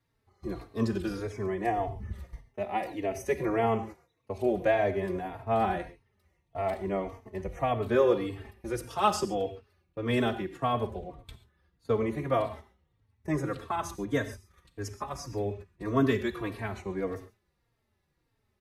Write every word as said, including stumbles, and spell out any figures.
you know, into the position right now that I, you know, sticking around the whole bag in that high, uh, you know, and the probability, because it's possible, but may not be probable. So when you think about things that are possible, yes, it is possible, and one day Bitcoin Cash will be over